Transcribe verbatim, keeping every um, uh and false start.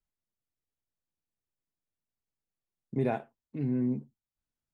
Mira, mm,